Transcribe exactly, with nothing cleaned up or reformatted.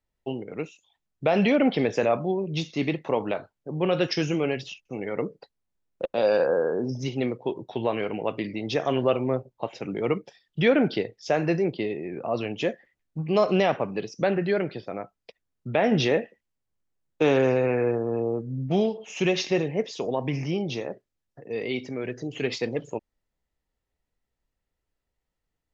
bulmuyoruz. Ben diyorum ki mesela bu ciddi bir problem. Buna da çözüm önerisi sunuyorum. Ee, zihnimi ku- kullanıyorum olabildiğince. Anılarımı hatırlıyorum. Diyorum ki sen dedin ki az önce "Na- ne yapabiliriz?" Ben de diyorum ki sana bence ee, bu süreçlerin hepsi olabildiğince e, eğitim öğretim süreçlerinin hepsi